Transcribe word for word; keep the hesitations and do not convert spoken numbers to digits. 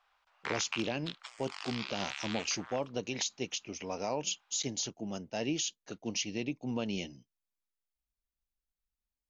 L'aspirant pot comptar amb el suport d'aquells textos legals sense comentaris que consideri convenient.